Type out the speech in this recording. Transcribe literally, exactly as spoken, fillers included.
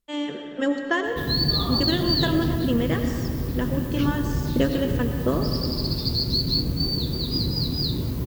Eh, me gustaron, yo creo que me gustaron más las primeras, las últimas creo que les faltó.